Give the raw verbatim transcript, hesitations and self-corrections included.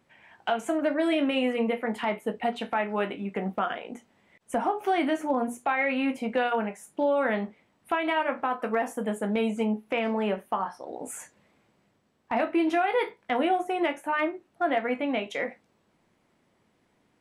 of some of the really amazing different types of petrified wood that you can find. So hopefully this will inspire you to go and explore and find out about the rest of this amazing family of fossils. I hope you enjoyed it, and we will see you next time on Everything Nature.